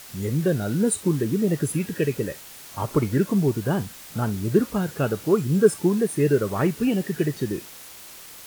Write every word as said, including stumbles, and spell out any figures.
எந்த நல்ல ஸ்கூல்லையும் எனக்கு சீட்டு கிடைக்கல. அப்படி இருக்கும்போதுதான் நான் எதிர்பார்க்காதப்போ இந்த ஸ்கூல்ல சேருற வாய்ப்பு எனக்கு கிடைச்சது.